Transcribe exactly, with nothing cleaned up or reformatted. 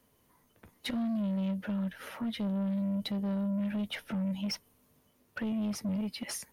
John Neely brought four children into the marriage from his previous marriages.